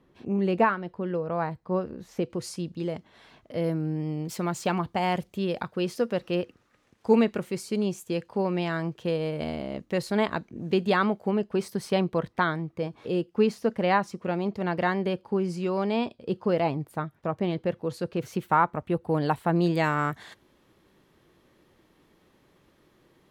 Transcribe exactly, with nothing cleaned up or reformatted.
un legame con loro, ecco, se possibile. Ehm, insomma, siamo aperti a questo perché come professionisti e come anche persone a- vediamo come questo sia importante, e questo crea sicuramente una grande coesione e coerenza proprio nel percorso che si fa proprio con la famiglia